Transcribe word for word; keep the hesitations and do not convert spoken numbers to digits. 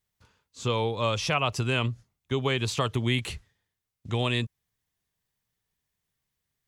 So uh, shout out to them. Good way to start the week going in.